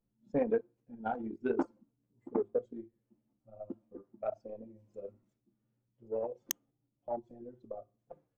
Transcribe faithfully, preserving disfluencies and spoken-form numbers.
sand it and not use this, for especially uh, for fast sanding and uh, as well as palm sander. It's about